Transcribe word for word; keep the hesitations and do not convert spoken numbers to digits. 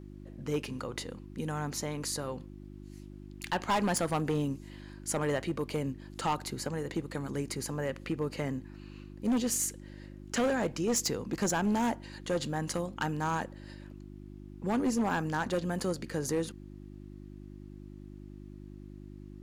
they can go to. You know what I'm saying? So I pride myself on being somebody that people can talk to, somebody that people can relate to, somebody that people can, you know, just tell their ideas to, because I'm not judgmental. I'm not, one reason why I'm not judgmental is because there's